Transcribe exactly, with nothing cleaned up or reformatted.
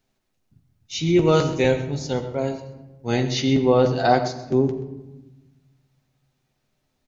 She was therefore surprised when she was asked to